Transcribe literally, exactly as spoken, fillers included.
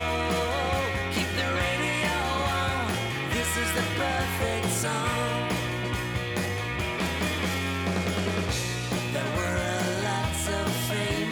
Keep the radio on, this is the perfect song. There were lots of famous